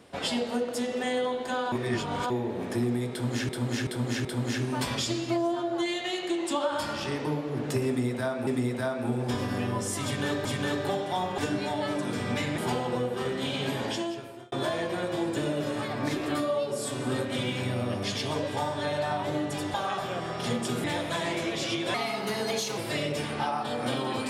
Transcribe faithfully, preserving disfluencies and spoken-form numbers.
J'ai voté mais encore. Mais j'ai beau t'aimer toujours, toujours, toujours, toujours. J'ai beau n'aimer que toi. J'ai beau t'aimer d'amour, aimer d'amour. Si tu ne, tu ne comprends pas le monde, mais il faut revenir. Je ferai de nous deux mes plus souvenirs. Je reprendrai la route, ah, je te verrai, j'y vais me réchauffer à un autre.